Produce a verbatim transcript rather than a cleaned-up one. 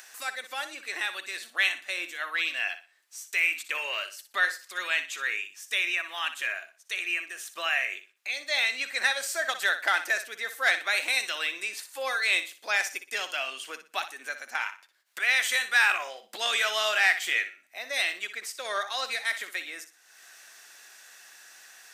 fucking fun you can have with this Rampage Arena. Stage doors, burst through entry, stadium launcher, stadium display. And then you can have a circle jerk contest with your friend by handling these four inch plastic dildos with buttons at the top. Bash and battle, blow your load action. And then you can store all of your action figures